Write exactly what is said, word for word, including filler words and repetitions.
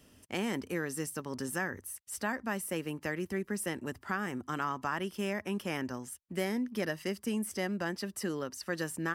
and irresistible desserts. Start by saving thirty-three percent with Prime on all body care and candles. Then get a fifteen stem bunch of tulips for just nine